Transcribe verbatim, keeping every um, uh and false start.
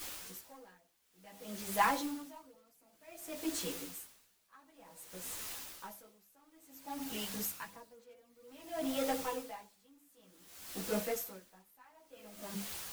escolar e da aprendizagem nos alunos são perceptíveis. Abre aspas. A solução desses conflitos acaba gerando melhoria da qualidade de ensino. O professor passar a ter um